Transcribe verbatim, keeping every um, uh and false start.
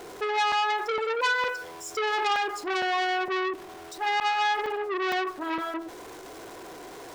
Light in light, still by turning, turning will come.